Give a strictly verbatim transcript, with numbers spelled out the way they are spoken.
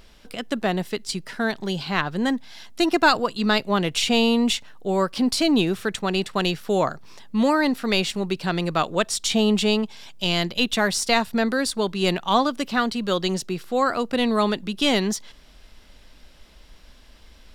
Look at the benefits you currently have, and then think about what you might want to change or continue for twenty twenty-four. More information will be coming about what's changing, and H R staff members will be in all of the county buildings before open enrollment begins